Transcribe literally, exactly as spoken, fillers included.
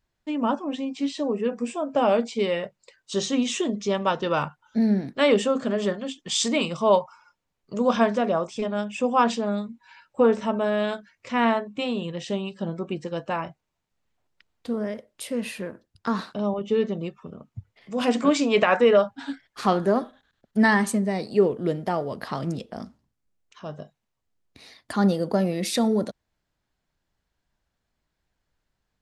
那马桶的声音其实我觉得不算大，而且只是一瞬间吧，对吧？嗯，那有时候可能人的十点以后，如果还有人在聊天呢，说话声或者他们看电影的声音，可能都比这个大。对，确实啊，嗯、我觉得有点离谱呢。不过还是恭喜你答对了。好的，那现在又轮到我考你了，好的，考你一个关于生物的。